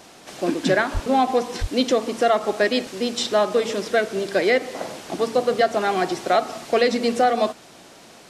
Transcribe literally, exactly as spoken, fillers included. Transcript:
conducerea. Nu am fost nici ofițer acoperit, nici la doi și un sfert nicăieri. Am fost toată viața mea magistrat. Colegii din țară mă